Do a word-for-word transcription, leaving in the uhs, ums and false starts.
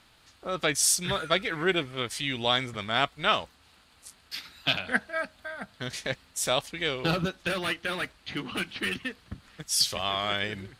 Well, if I sm if I get rid of a few lines on the map, no. Okay, south we go. No, they're like they're like two hundred. It's fine.